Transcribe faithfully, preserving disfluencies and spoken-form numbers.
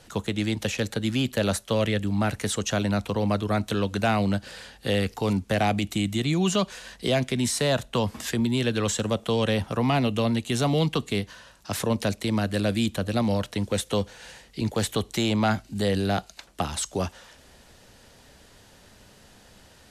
che diventa Scelta di Vita è la storia di un marche sociale nato a Roma durante il lockdown eh, con, per abiti di riuso, e anche l'inserto femminile dell'Osservatore Romano Donne Chiesamonto, che affronta il tema della vita, della morte in questo, in questo tema della Pasqua.